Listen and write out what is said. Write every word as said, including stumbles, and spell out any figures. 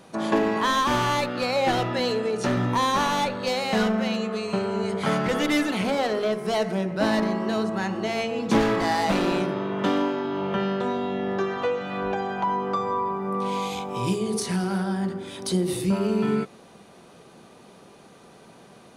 Ah, yeah, baby, ah, yeah, baby. Cause it isn't hell if everybody knows my name tonight. It's hard to feel